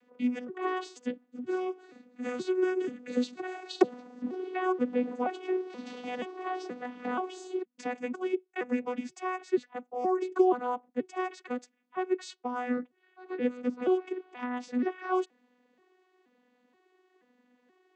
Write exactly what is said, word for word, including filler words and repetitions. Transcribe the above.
Technically, everybody's taxes have already gone up. The tax cuts have expired. If the bill can pass in the House,